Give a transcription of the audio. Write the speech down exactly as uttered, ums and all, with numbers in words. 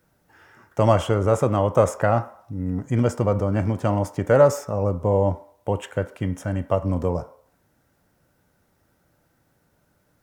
Tomáš, zásadná otázka. Investovať do nehnuteľnosti teraz alebo počkať, kým ceny padnú dole?